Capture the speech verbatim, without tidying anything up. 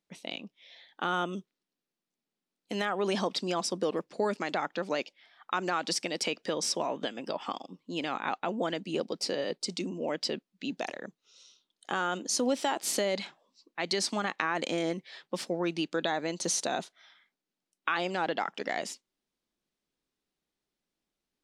thing. Um, and that really helped me also build rapport with my doctor of like, I'm not just going to take pills, swallow them, and go home. You know, I, I want to be able to to do more to be better. Um, so with that said, I just want to add in before we deeper dive into stuff, I am not a doctor, guys.